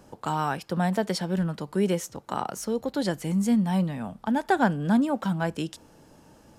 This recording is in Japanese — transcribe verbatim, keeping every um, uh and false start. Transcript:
とか人前に立って喋るの得意ですとかそういうことじゃ全然ないのよ。あなたが何を考えて生き